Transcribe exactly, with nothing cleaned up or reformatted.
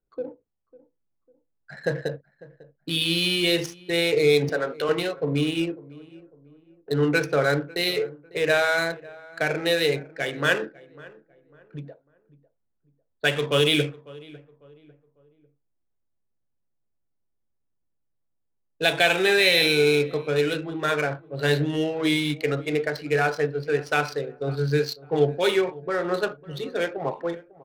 Y este, en San Antonio comí en un restaurante, era carne de caimán frita, o sea, cocodrilo. La carne del cocodrilo es muy magra, o sea, es muy, que no tiene casi grasa, entonces se deshace, entonces es como pollo, bueno, no sé, pues sí, se ve como a pollo.